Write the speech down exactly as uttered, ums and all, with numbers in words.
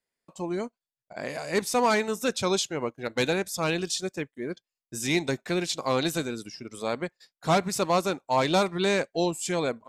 oluyor. E, ya hepsi ama aynı hızda çalışmıyor bakın. Yani beden hep saniyeler içinde tepki verir. Zihin dakikalar için analiz ederiz, düşünürüz abi. Kalp ise bazen aylar bile o şey alıyor.